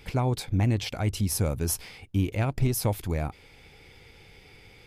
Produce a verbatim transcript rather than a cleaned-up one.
Cloud Managed I T Service, E R P Software.